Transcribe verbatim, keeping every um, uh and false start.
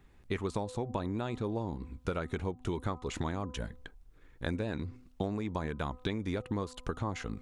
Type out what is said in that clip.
It was also by night alone that I could hope to accomplish my object, and then only by adopting the utmost precaution.